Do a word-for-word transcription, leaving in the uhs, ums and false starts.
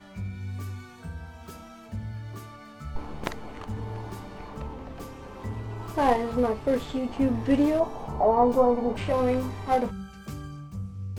Hi, this is my first YouTube video. I'm going to be showing how to